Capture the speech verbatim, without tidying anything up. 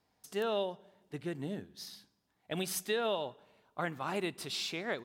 Still the good news. And we still are invited to share it.